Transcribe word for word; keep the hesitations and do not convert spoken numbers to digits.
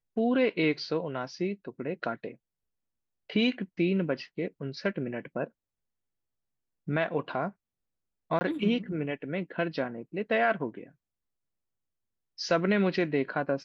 पूरे एक सौ उनासी टुकड़े काटे। ठीक तीन बज के उनसठ मिनट पर मैं उठा और एक हम्म। मिनट में घर जाने के लिए तैयार हो गया। सबने मुझे देखा था